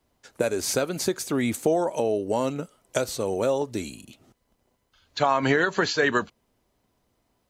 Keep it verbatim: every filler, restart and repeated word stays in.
That is seven six three, four oh one, S O L D. Tom here for Sabre